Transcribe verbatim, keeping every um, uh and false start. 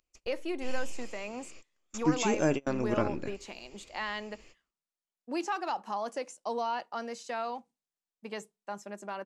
If you do those two things, your life will be changed. And we talk about politics a lot on this show because that's what it's about at